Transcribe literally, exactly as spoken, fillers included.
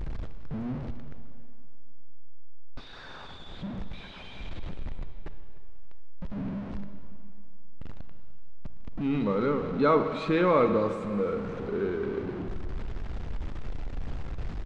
Hmm, öyle mi? Ya şey vardı aslında. E,